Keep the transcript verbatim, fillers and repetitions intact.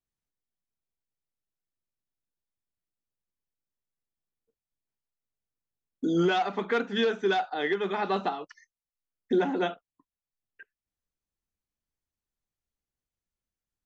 لا فكرت فيه بس لا، اجيب لك واحد اصعب. لا لا.